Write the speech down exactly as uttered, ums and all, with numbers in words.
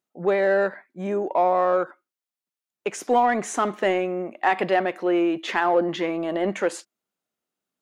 where you are exploring something academically challenging and interesting,